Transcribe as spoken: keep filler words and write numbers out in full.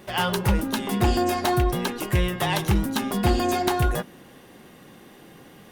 an